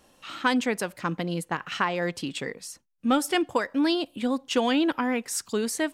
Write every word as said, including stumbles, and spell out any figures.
hundreds of companies that hire teachers. Most importantly, you'll join our exclusive